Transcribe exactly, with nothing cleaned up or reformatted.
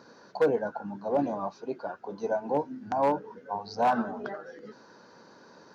gukorera ku mugabane wa Afurika kugira ngo nawo bawuzamure